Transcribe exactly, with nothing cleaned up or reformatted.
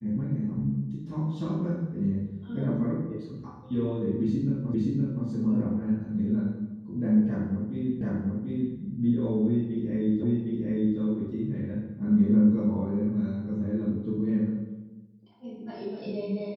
Hoặc mấy hệ thống TikTok Shop á, thì bắt đầu Ờ. có rất nhiều sản phẩm vô thì business nó business nó sẽ mở rộng ra. Anh nghĩ là cũng đang cần mấy cái cần mấy cái bê ô với bê a cho bê a cho cái vị trí này đó. Anh nghĩ là một cơ hội để mà có thể làm việc chung với em đó. Vậy vậy để để